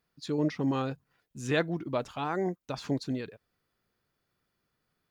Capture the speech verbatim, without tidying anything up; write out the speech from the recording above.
Emotionen schon mal sehr gut übertragen. Das funktioniert ja.